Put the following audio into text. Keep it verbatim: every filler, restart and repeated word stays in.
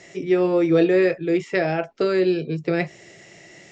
Yo igual lo, lo hice harto el, el tema de